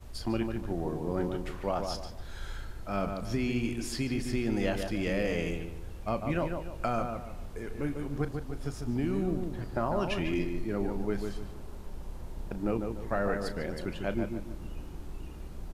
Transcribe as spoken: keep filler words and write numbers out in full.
so many people were willing to trust. Uh, the C D C and the F D A, uh, you know, uh, with, with, with this new technology, you know, with no prior experience, which hadn't